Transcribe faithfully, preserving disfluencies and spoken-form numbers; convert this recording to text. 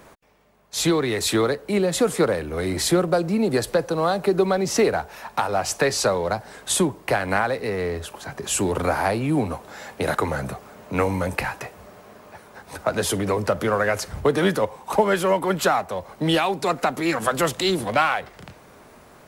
Signori e signore, il signor Fiorello e il signor Baldini vi aspettano anche domani sera, alla stessa ora, su canale, eh, scusate, su Rai uno. Mi raccomando, non mancate. Adesso mi do un tappino, ragazzi. Avete visto come sono conciato? Mi autoattappino, faccio schifo, dai.